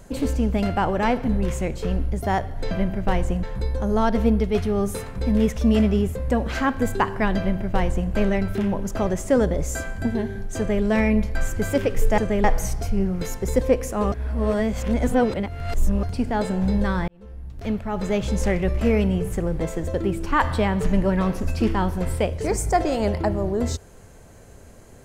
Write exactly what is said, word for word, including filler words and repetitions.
The interesting thing about what I've been researching is that of improvising. A lot of individuals in these communities don't have this background of improvising. They learned from what was called a syllabus. Mm-hmm. So they learned specific steps, so they leapt to specifics on two thousand nine. Improvisation started appearing in these syllabuses, but these tap jams have been going on since two thousand six. You're studying an evolution.